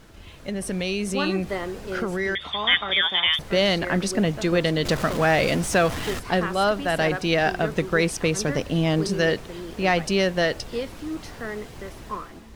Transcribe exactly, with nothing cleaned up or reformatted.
In this amazing career it's been, I'm just going to do it in a different way. And so I love that idea of the gray space or the and, that the idea that if you turn this on,